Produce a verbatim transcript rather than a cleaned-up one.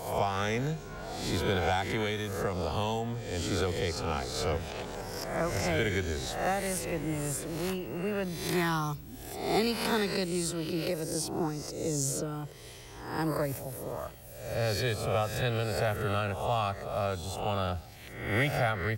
fine. She's been evacuated from the home, and she's okay tonight. So okay. That's a bit of good news. That is good news. We, we would, yeah, any kind of good news we can give at this point is, uh, I'm grateful for. As it's about ten minutes after nine o'clock, I uh, just want to recap.